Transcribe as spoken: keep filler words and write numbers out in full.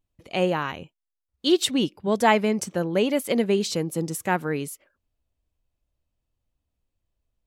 with A I. Each week, we'll dive into the latest innovations and discoveries